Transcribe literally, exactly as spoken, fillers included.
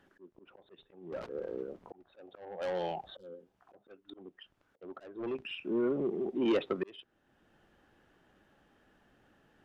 os conceitos têm melhor. Como dissemos, é um, são conceitos únicos, locais únicos, e esta vez